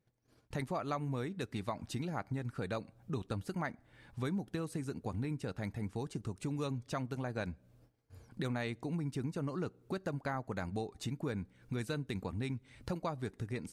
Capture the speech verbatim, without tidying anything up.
Thành phố Hạ Long mới được kỳ vọng chính là hạt nhân khởi động đủ tầm sức mạnh với mục tiêu xây dựng Quảng Ninh trở thành thành phố trực thuộc Trung ương trong tương lai gần. Điều này cũng minh chứng cho nỗ lực, quyết tâm cao của Đảng bộ, chính quyền, người dân tỉnh Quảng Ninh thông qua việc thực hiện